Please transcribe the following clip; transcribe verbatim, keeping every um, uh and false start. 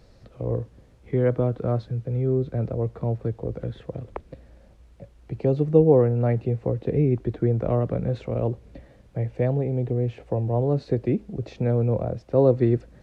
or hear about us in the news and our conflict with Israel. Because of the war in nineteen forty-eight between the Arab and Israel, my family immigrated from Ramla city, which now known as Tel Aviv,